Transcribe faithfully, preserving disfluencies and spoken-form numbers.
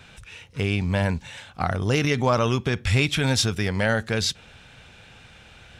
Amen. Our Lady of Guadalupe, patroness of the Americas,